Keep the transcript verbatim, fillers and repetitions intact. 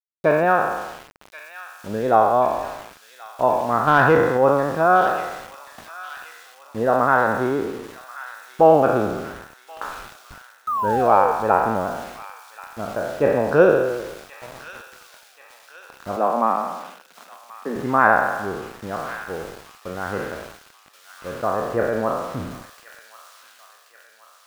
แค่นี้นี่เราออกมาห้าเหตุผลกันครับนี่เรามาห้าทันทีโป้งกระถิ่นหรือว่าเวลาที่มาเจ็ดโมงครึ่งเรามาตื่นที่มาอยู่เนี่ยโอ้คนละเหตุเลยต่อเทียบไปหมด